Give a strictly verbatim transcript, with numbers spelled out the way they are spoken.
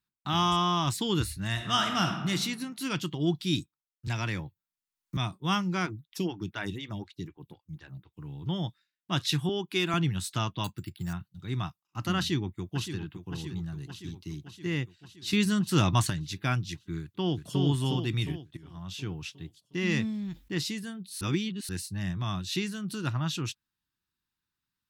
ああ、そうですね。まあ今ね、シーズンツーがちょっと大きい流れを、まあワンが超具体で今起きていることみたいなところの、まあ地方系のアニメのスタートアップ的な、なんか今新しい動きを起こしているところをみんなで聞いていて、シーズンツーはまさに時間軸と構造で見るっていう話をしてきて、で、シーズンツーはウィールスですね。まあシーズンツーで話をして、